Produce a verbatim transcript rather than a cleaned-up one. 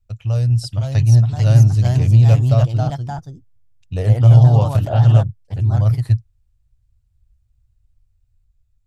كلاينتس محتاجين الديزاينز الجميله بتاعته دي، لان هو في الاغلب الماركت